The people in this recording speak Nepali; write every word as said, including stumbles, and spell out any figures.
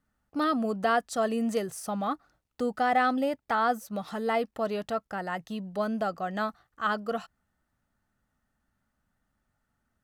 कोर्टमा मुद्दा चलिन्जेलसम्म तुकारामले ताजमहललाई पर्यटकका लागि बन्द गर्न आग्रह